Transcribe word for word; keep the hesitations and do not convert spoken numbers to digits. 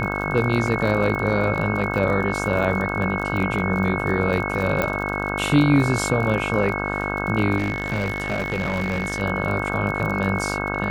the music I like, uh, and like the artist that I'm recommending to you, Jane Remover, like, uh, she uses so much like new kind of tech and elements and electronic elements,